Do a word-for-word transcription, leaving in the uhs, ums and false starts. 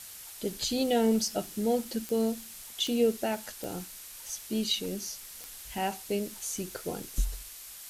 The genomes of multiple "Geobacter" species have been sequenced.